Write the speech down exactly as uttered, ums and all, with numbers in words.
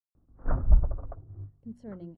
concerning